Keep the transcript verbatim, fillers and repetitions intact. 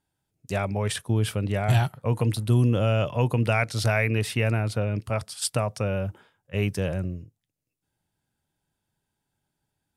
ja, mooiste koers van het jaar. Ja. Ook om te doen, uh, ook om daar te zijn. Siena is een prachtige stad, uh, eten en